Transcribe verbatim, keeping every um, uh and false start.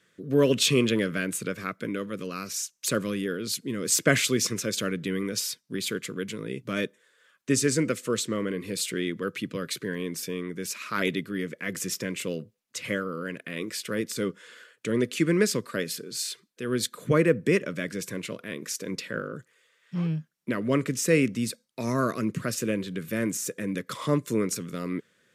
world-changing events that have happened over the last several years, you know, especially since I started doing this research originally. But this isn't the first moment in history where people are experiencing this high degree of existential terror and angst, right? So during the Cuban Missile Crisis, there was quite a bit of existential angst and terror. Mm. Now, one could say these are unprecedented events, and the confluence of them